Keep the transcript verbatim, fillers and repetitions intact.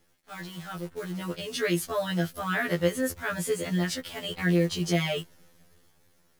Gardaí have reported no injuries following a fire at a business premises in Letterkenny earlier today.